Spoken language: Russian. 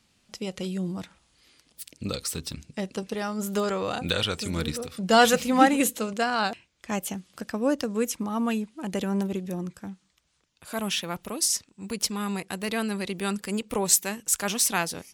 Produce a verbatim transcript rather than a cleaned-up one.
Ответ, юмор. Да, кстати. Это прям здорово. Даже от юмористов. Даже от юмористов, да. Катя, каково это быть мамой одаренного ребенка? Хороший вопрос. Быть мамой одаренного ребенка непросто, скажу сразу.